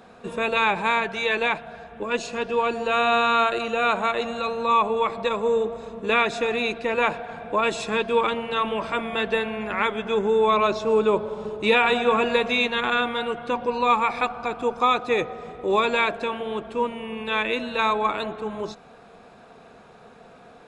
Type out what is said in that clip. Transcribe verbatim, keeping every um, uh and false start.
فلا هادي له، وأشهد أن لا إله إلا الله وحده لا شريك له، وأشهد أن محمدًا عبده ورسوله. يا أيها الذين آمنوا اتقوا الله حق تقاته ولا تموتن إلا وأنتم مسلمون.